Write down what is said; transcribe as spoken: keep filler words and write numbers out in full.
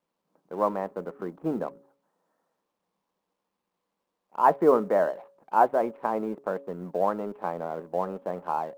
The Romance of the Three Kingdoms. I feel embarrassed. As a Chinese person born in China, I was born in Shanghai,